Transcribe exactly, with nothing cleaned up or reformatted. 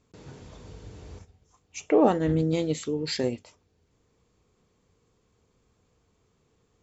что она меня не слушает